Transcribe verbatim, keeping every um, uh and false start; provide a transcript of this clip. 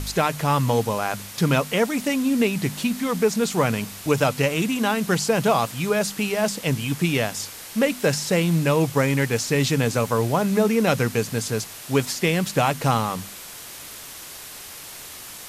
stamps dot com mobile app to mail everything you need to keep your business running with up to eighty-nine percent off U S P S and U P S. Make the same no-brainer decision as over one million other businesses with stamps dot com.